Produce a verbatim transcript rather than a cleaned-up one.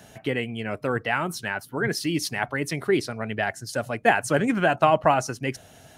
getting, you know, third down snaps, we're going to see snap rates increase on running backs and stuff like that. So I think that that thought process makes